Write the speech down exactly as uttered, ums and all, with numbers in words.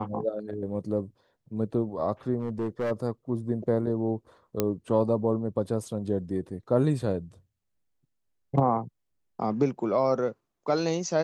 हाँ। मजा है मतलब। मैं तो आखिरी में देख रहा था कुछ दिन पहले, वो चौदह बॉल में पचास रन जड़ दिए थे, कल ही शायद। हाँ हाँ बिल्कुल। और कल नहीं, शायद